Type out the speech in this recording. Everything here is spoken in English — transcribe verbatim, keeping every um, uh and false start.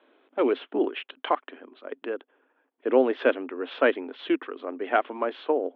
I was foolish to talk to him as I did. It only set him to reciting the sutras on behalf of my soul.